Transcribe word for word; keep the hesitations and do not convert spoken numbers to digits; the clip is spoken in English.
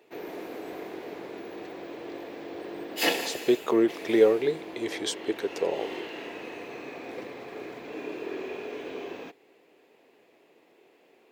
Speak clearly if you speak at all.